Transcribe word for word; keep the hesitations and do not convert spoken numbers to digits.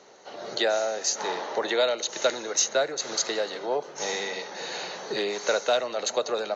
ya este, por llegar al hospital universitario, en los que ya llegó, eh, eh, trataron a las cuatro de la